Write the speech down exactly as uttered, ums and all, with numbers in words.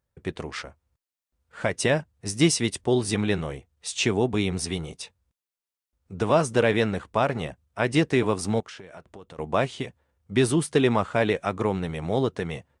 Петруша. Хотя, здесь ведь пол земляной, с чего бы им звенеть? Два здоровенных парня, одетые во взмокшие от пота рубахи, без устали махали огромными молотами,